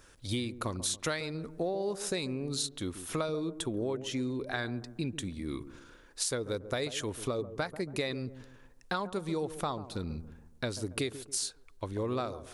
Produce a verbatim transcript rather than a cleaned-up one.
Ye constrain all things to flow towards you and into you, so that they shall flow back again out of your fountain as the gifts of your love.